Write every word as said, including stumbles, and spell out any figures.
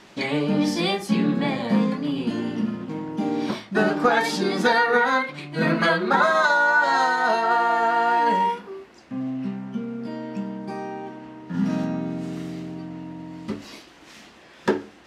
days since you met me. The questions that run in my mind.